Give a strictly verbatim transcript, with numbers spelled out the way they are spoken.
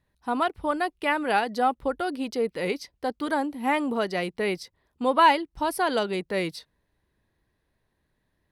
हमर फोनक कैमरा जँ फोटो घीचैत अछि तँ तुरन्त हैंग भऽ जाइत अछि, मोबाइल फसय लगैत अछि।